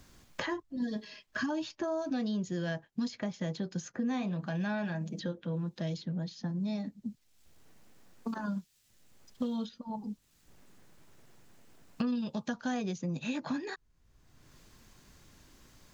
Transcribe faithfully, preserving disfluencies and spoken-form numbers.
多分、買う人の人数はもしかしたらちょっと少ないのかななんてちょっと思ったりしましたね。まあ、そうそう。うん、お高いですね。え、こんな